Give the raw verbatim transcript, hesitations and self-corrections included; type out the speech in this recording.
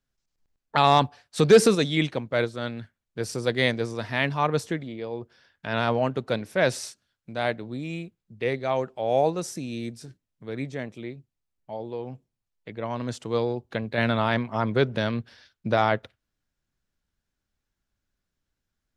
Um, so this is a yield comparison. This is, again, this is a hand harvested yield. And I want to confess that we dig out all the seeds very gently, although agronomist will contend, and I'm, I'm with them, that